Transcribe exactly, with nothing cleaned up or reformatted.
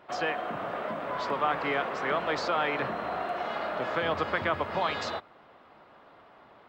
That's it. Slovakia is the only side to fail to pick up a point.